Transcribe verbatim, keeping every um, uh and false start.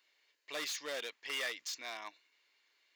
Place red at P eight now.